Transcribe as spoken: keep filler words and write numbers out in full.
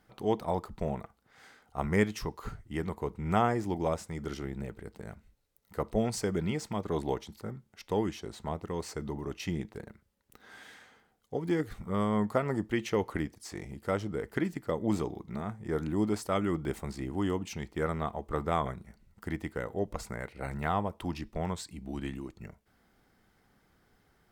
od Al Capona, američkog, jednog od najzloglasnijih državnih neprijatelja. Capone sebe nije smatrao zločincem, štoviše smatrao se dobročiniteljem. Ovdje uh, Carnegie priča o kritici i kaže da je kritika uzaludna jer ljude stavljaju u defanzivu i obično ih tjera na opravdavanje. Kritika je opasna jer ranjava tuđi ponos i budi ljutnju.